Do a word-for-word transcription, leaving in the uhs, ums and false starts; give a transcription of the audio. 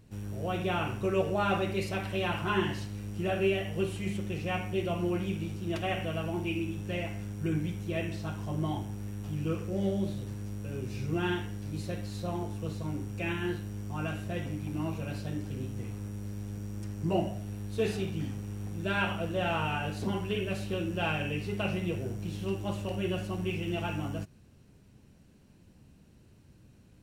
Royal, que le roi avait été sacré à Reims, qu'il avait reçu ce que j'ai appelé dans mon livre l'itinéraire de la Vendée militaire, le huitième sacrement, qui le onze juin mille sept cent soixante-quinze, en la fête du dimanche de la Sainte Trinité. Bon, ceci dit, l'Assemblée nationale, les États généraux, qui se sont transformés d'Assemblée générale en